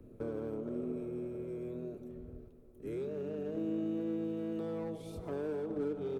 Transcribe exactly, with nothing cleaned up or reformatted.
آمين. إن أصحاب